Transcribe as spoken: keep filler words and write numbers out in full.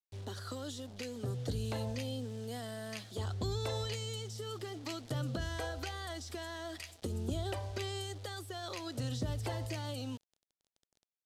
Похоже, был внутри меня. Я улечу, как будто бабочка. Ты не пытался удержать, хотя им